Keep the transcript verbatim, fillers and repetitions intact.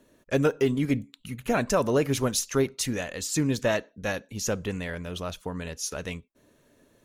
And the, and you could you could kind of tell the Lakers went straight to that as soon as that that he subbed in there in those last four minutes. I think